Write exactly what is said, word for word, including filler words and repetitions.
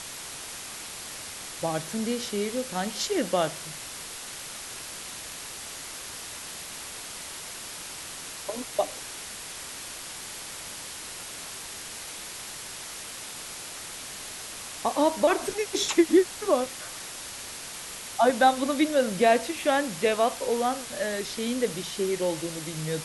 Bartın diye şehir yok. Hangi şehir Bartın? Ama Ba- Aa, Bartın diye şehir var. Ay, ben bunu bilmiyordum. Gerçi şu an cevap olan e, şeyin de bir şehir olduğunu bilmiyordum.